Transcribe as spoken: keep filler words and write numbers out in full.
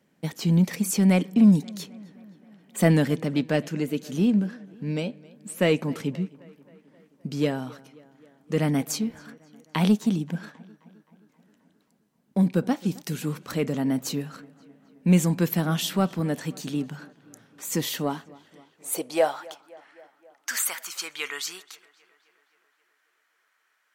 Vertu nutritionnelle unique. Ça ne rétablit pas tous les équilibres, mais ça y contribue. Björk, de la nature à l'équilibre. On ne peut pas vivre toujours près de la nature, mais on peut faire un choix pour notre équilibre. Ce choix, c'est Björk. Tout certifié biologique.